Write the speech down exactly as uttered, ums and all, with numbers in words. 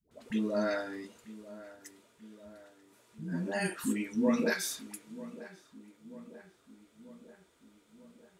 delay, and now if we run this,